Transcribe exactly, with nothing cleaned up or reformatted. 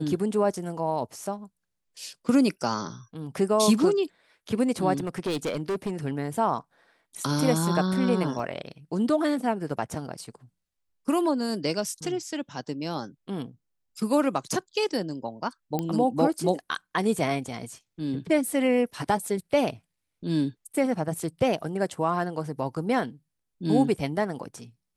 음. 기분 좋아지는 거 없어? 그러니까. 음, 그거 기분이 그, 기분이 좋아지면 음. 그게 이제 엔돌핀이 돌면서 스트레스가 아. 풀리는 거래. 운동하는 사람들도 마찬가지고. 그러면은 내가 스트레스를 음. 받으면 음. 그거를 막 찾게 되는 건가? 먹는 뭐 그렇지 먹, 아, 아니지 아니지 아니지. 음. 스트레스를 받았을 때, 음. 스트레스 받았을 때 언니가 좋아하는 것을 먹으면 도움이 음. 된다는 거지.